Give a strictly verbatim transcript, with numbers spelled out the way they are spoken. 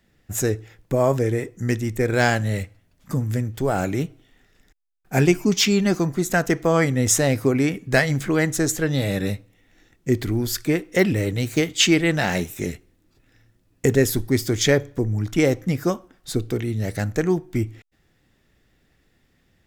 povere, mediterranee, conventuali, alle cucine conquistate poi nei secoli da influenze straniere, etrusche, elleniche, cirenaiche. Ed è su questo ceppo multietnico, sottolinea Cantaluppi,